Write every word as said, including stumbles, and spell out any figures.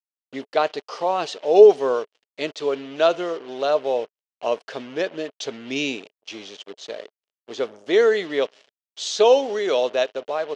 You've got to cross over into another level of commitment to me, Jesus would say. It was a very real, so real that the Bible